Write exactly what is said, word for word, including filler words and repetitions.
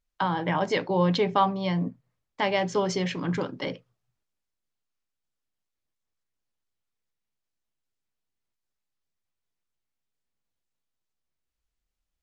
呃了解过这方面大概做些什么准备？